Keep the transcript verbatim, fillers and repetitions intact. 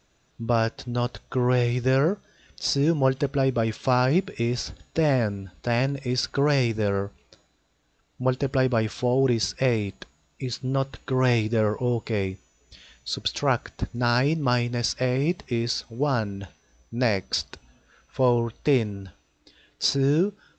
but not greater. two multiplied by five is ten. ten is greater. Multiplied by four is eight. Is not greater. Okay. Subtract nine minus eight is one. Next. fourteen. two